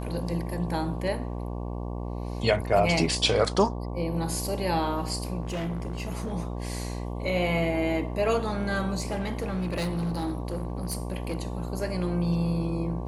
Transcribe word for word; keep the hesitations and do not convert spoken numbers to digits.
del cantante. Ian Curtis, È, certo. è una storia struggente, diciamo. Eh, però non- musicalmente non mi prendono tanto, non so perché, c'è qualcosa che non mi,